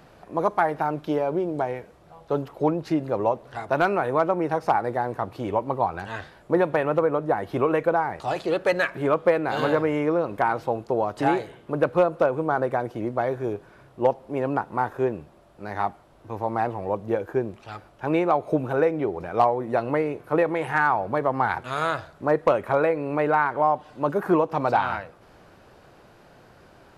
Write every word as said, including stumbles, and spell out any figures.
มันก็ไปตามเกียร์วิ่งไปจนคุ้นชินกับรถแต่นั้นหมายว่าต้องมีทักษะในการขับขี่รถมาก่อนนะไม่จำเป็นว่าต้องเป็นรถใหญ่ขี่รถเล็กก็ได้ขอให้ขี่รถเป็นอ่ะขี่รถเป็นอ่ะมันจะมีเรื่องของการทรงตัวทีนี้มันจะเพิ่มเติมขึ้นมาในการขี่บิ๊กไบค์ก็คือรถมีน้ำหนักมากขึ้นนะครับperformance ของรถเยอะขึ้นทั้งนี้เราคุมคันเร่งอยู่เนี่ยเรายังไม่เขาเรียกไม่ห้าวไม่ประมาทไม่เปิดคันเร่งไม่ลากรอบมันก็คือรถธรรมดา